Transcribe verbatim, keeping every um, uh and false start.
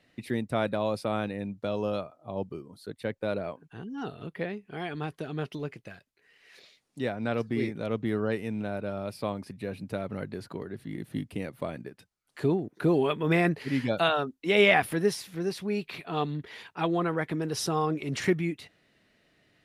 featuring Ty Dolla Sign and Bella Albu. So check that out. Oh, okay. All right. I'm gonna have to, I'm gonna have to look at that. Yeah. And that'll Sweet. be, that'll be right in that uh, song suggestion tab in our Discord if you, if you can't find it. Cool. Cool. Well, man. What do you got? Um, yeah. Yeah. For this, for this week, um, I want to recommend a song in tribute